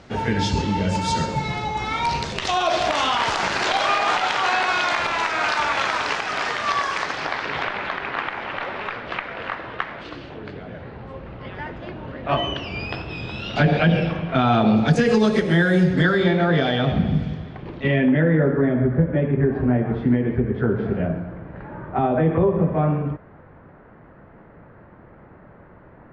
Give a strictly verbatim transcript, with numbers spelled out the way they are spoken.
to finish what you guys have started. Oh, I, I, um, I take a look at Mary, Mary and Ariaya, and Mary, our Graham, who couldn't make it here tonight, but she made it to the church today. Uh, they both have fun.